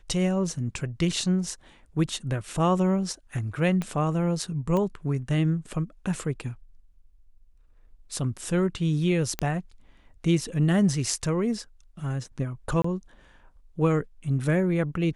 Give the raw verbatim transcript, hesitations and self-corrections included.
tales and traditions which their fathers and grandfathers brought with them from Africa. Some thirty years back, these Anansi stories, as they are called, were invariably